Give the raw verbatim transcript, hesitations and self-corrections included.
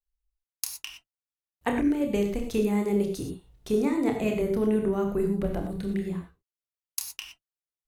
Andũ mendete Kĩnyanya nĩkĩ? Kĩnyanya endetwo nĩ ũndũ wa kwĩhumba ta mũtumia.